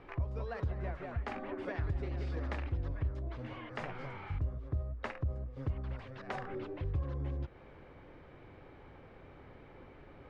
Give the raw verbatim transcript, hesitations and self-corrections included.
of the legendary Foundation. Come on, let's